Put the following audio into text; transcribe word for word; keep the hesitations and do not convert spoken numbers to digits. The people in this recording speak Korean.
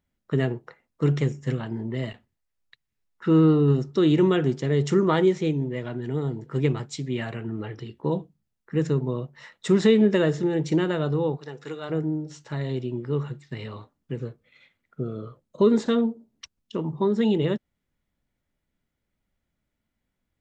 그냥 그렇게 해서 들어갔는데, 그, 또 이런 말도 있잖아요. 줄 많이 서 있는 데 가면은 그게 맛집이야라는 말도 있고, 그래서 뭐, 줄 서 있는 데가 있으면 지나다가도 그냥 들어가는 스타일인 것 같기도 해요. 그래서 그, 혼성? 좀 혼성이네요.